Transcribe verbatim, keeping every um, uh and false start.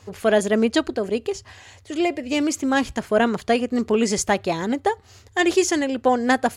που φοράς ρε Μίτσο, που το βρήκες. Τους λέει παιδιά, εμείς στη μάχη τα φοράμε αυτά γιατί είναι πολύ ζεστά και άνετα. Αρχίσανε λοιπόν να τα